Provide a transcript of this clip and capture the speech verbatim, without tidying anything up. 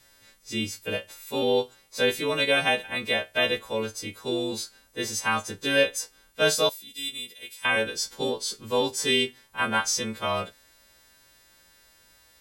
Z Flip four. So if you want to go ahead and get better quality calls, this is how to do it. First off, you do need a carrier that supports VoLTE and that SIM card.